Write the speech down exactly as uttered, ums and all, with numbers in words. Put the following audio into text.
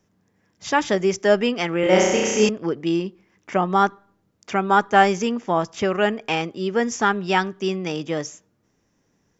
such a disturbing and realistic scene would be trauma traumatising for children and even some young teenagers